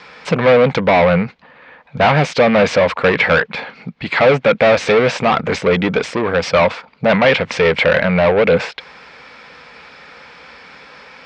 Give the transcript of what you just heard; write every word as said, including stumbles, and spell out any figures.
said Merlin to Balin, "Thou hast done thyself great hurt, because that thou savest not this lady that slew herself, that might have saved her, and thou wouldest."